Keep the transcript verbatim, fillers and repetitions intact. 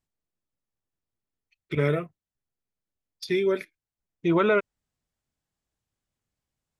Claro, sí, igual, igual la